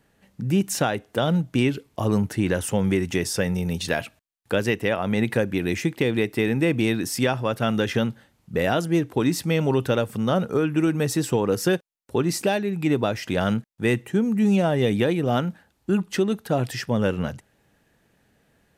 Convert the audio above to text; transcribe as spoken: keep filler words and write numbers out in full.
Die Zeit'tan bir alıntıyla son vereceğiz sayın dinleyiciler. Gazete, Amerika Birleşik Devletleri'nde bir siyah vatandaşın beyaz bir polis memuru tarafından öldürülmesi sonrası polislerle ilgili başlayan ve tüm dünyaya yayılan ırkçılık tartışmalarına